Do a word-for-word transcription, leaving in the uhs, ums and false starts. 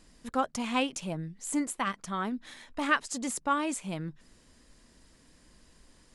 I've got to hate him since that time, perhaps to despise him.